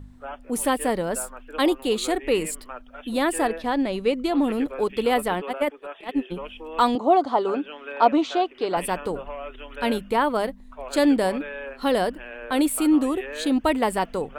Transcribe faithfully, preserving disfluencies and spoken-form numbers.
उसाचा रस आणि केशर पेस्ट यांसारख्या नैवेद्य म्हणून ओतल्या जाणाऱ्या द्रव्यांनी आंघोळ घालून अभिषेक केला जातो आणि त्यावर चंदन, हळद आणि सिंदूर शिंपडला जातो.